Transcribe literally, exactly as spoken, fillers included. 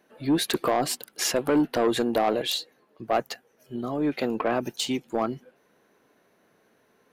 Used to cost several thousand dollars, but now you can grab a cheap one.